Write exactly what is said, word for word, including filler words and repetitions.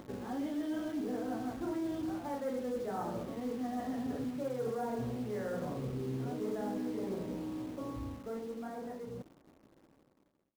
Hallelujah. Hallelujah. Stay right here. Going to my